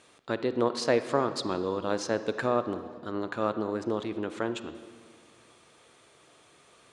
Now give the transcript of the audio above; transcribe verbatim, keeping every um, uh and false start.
I did not say France, my lord. I said the cardinal, and the cardinal is not even a Frenchman.